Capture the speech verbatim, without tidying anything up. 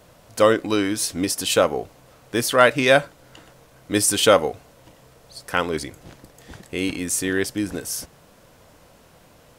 don't lose Mister Shovel. This right here, Mister Shovel. Can't lose him. He is serious business.